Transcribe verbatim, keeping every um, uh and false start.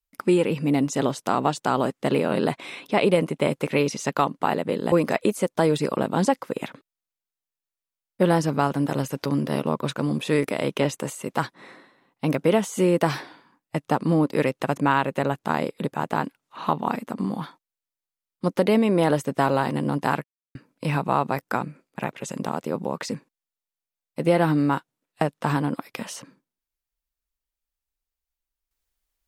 queer-ihminen selostaa vasta-aloittelijoille ja identiteettikriisissä kamppaileville, kuinka itse tajusi olevansa queer. Yleensä vältän tällaista tunteilua, koska mun psyyke ei kestä sitä, enkä pidä siitä, että muut yrittävät määritellä tai ylipäätään havaita mua. Mutta Demin mielestä tällainen on tärkeä, ihan vaan vaikka representaation vuoksi. Ja tiedähän mä, että hän on oikeassa.